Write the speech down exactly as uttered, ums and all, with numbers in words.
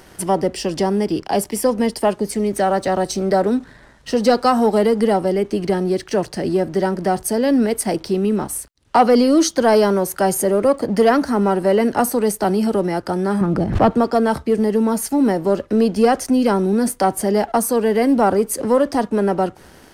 Զվադեպ շրջանների։ Այսպիսով մեր թվարկությունից առաջ առաջին դարում շրջակա հողերը գրավել է Տիգրան երկրորդը եւ դրանք դարձել են մեծ հայքի մի մաս։ Ավելի ուշ Տրայանոս կայսեր օրոք դրանք համարվել են Ասորեստանի հռոմեական նահանգը։ Պատմական աղբյուրներում ասվում է, որ Միդիաթն իր անունը ստացել է ասորերեն բառից, որը թարգմանաբար